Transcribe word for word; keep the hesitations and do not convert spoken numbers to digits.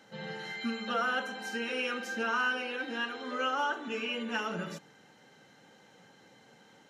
But today I'm tired and I'm running out of